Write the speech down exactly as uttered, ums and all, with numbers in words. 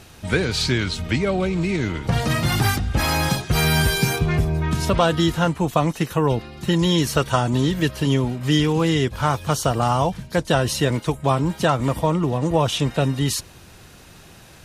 This is วี โอ เอ News สบายดีท่านผู้ฟังที่เคารพที่นี่สถานีวิทยุ วี โอ เอ ภาคภาษาลาวกระจายเสียงทุกวันจากนครหลวงวอชิงตันดีซี